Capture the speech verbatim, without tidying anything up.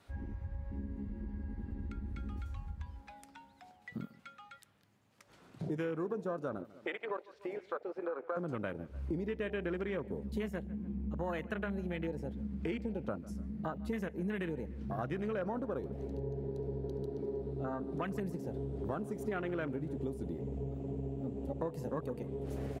ഇത് Reuben George ആണ്. എനിക്ക് കുറച്ച് സ്റ്റീൽ സ്ട്രക്ചേഴ്സിന്റെ റിക്വയർമെന്റ് ഉണ്ടായിരുന്നു. ഇമീഡിയറ്റ് ആയിട്ട് ഡെലിവറി ആക്കോ? ചെയ്യാം സർ. അപ്പോൾ എത്ര ടൺ എനിക്ക് വേണ്ടി വരും സർ? Eight hundred tons. ആ ചെയ്യാം സർ. ഇന്നലെ ഡെലിവറി ചെയ്യാം. ആദ്യം നിങ്ങൾ എമൗണ്ട് പറയൂ. One seventy six sir. One sixty ആണെങ്കിൽ I am ready to close the deal. Okay sir. Okay okay